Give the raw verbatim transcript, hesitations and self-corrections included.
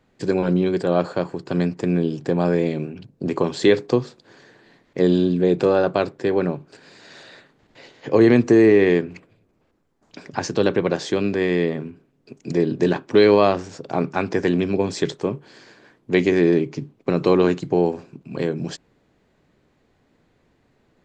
Yo tengo un amigo que trabaja justamente en el tema de, de conciertos. Él ve toda la parte, bueno, obviamente hace toda la preparación de, de- de las pruebas an- antes del mismo concierto. Ve que, que, bueno, todos los equipos eh,